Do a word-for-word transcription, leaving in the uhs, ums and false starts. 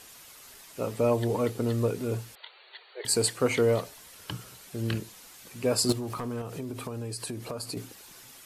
that valve will open and let the excess pressure out, and the gases will come out in between these two plastic